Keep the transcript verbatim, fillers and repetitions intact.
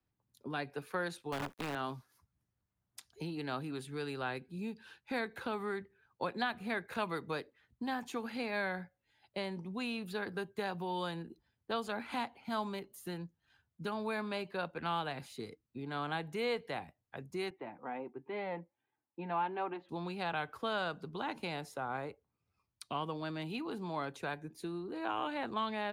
like the first one, you know, he, you know, he was really like, you hair covered, or not hair covered, but natural hair and weaves are the devil. And those are hat helmets and don't wear makeup and all that shit, you know? And I did that. I did that. Right. But then, you know, I noticed when we had our club, the Black Hand side, all the women he was more attracted to, they all had long ass